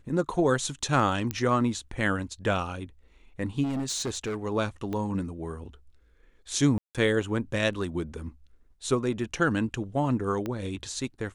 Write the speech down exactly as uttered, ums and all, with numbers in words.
In the course of time, Johnny's parents died, and he and his sister were left alone in the world. Soon affairs went badly with them, so they determined to wander away to seek their